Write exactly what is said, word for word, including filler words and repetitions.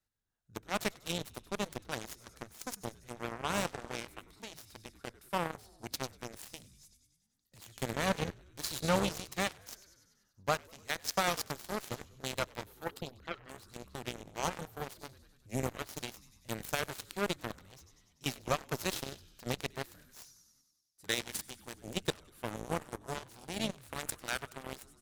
The project aims to put into place a consistent and reliable way for police to decrypt phones which have been seized. As you can imagine, this is no easy task, but the X-Files Consortium, made up of fourteen partners including law enforcement, universities, and cybersecurity companies, is well positioned to make a difference. Today we speak with Nico from one of the world's leading forensic laboratories